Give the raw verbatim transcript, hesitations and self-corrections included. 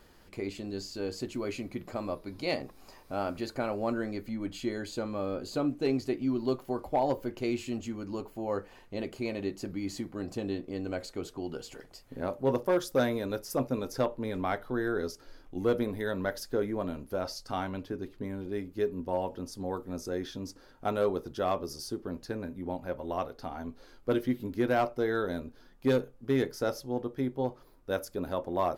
This uh, situation could come up again. I'm uh, just kind of wondering if you would share some uh, some things that you would look for, qualifications you would look for in a candidate to be superintendent in the Mexico School District. Yeah, well, the first thing, and it's something that's helped me in my career, is living here in Mexico, you want to invest time into the community, get involved in some organizations. I know with the job as a superintendent, you won't have a lot of time, but if you can get out there and get be accessible to people, that's going to help a lot.